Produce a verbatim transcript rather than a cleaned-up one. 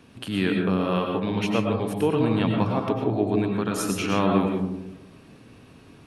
е, повномасштабного вторгнення багато кого вони пересаджали